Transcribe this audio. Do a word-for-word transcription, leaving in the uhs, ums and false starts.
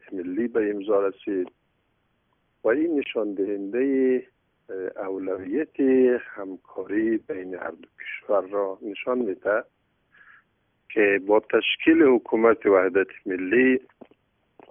ملی به امضا رسید و این نشان دهنده اولویت همکاری بین هر دو کشور را نشان میده که با تشکیل حکومت وحدت ملی